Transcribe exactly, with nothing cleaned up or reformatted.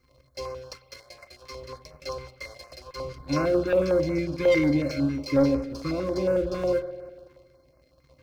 I love you, baby, I'm so, so, so,